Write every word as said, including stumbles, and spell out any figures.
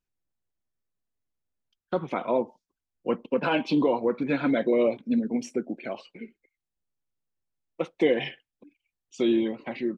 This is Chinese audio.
Shopify 哦，我我当然听过，我之前还买过你们公司的股票。呃对，所以还是